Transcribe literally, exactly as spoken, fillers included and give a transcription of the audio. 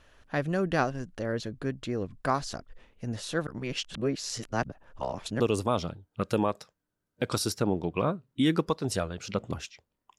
I have no doubt that there is a good deal of gossip in the server do rozważań na temat ekosystemu Google'a i jego potencjalnej przydatności.